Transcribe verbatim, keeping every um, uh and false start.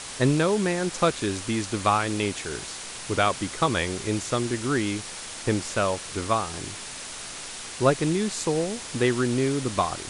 And no man touches these divine natures without becoming, in some degree, himself divine. Like a new soul, they renew the body.